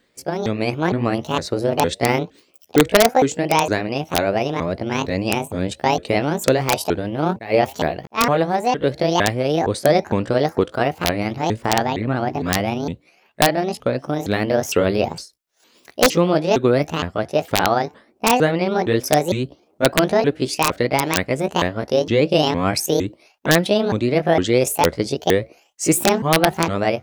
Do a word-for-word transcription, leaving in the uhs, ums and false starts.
اسپانیا مهمان کلاس حضور داشتند. دکترای خودشون در زمینه فراوری مواد معدنی از دانشگاه کرمان سال هشتاد و نه دریافت کردند. در حال حاضر دکتر یحیایی استاد کنترل خودکار فرآیندهای فراوری مواد معدنی در دانشگاه کوینزلند استرالیا است. ایشون مدیر گروه تحقیقاتی فعال در زمینه مدل سازی و کنترل پیشرفت در مرکز تحقیقاتی جی کی ام آر سی و همچنین مدیر پروژه استراتژیک سیستم ها و فناوری